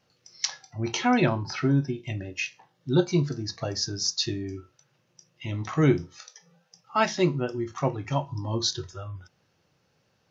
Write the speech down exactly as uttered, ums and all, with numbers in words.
And we carry on through the image looking for these places to improve. I think that we've probably got most of them.